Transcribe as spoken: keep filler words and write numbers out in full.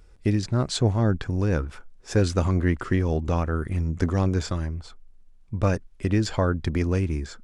"It is not so hard to live," says the hungry Creole daughter in The Grandissimes, "but it is hard to be ladies."